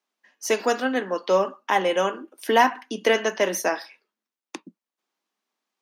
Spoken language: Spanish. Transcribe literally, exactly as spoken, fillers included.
Se encuentran el motor, alerón, flap y tren de aterrizaje.